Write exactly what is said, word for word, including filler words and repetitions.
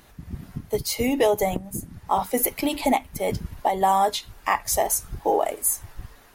The two buildings are physically connected by large access hallways.